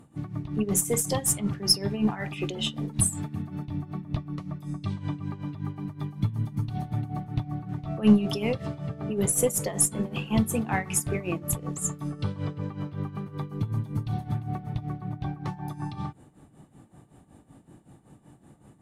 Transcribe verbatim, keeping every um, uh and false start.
You assist us in preserving our traditions. When you give, you assist us in enhancing our experiences.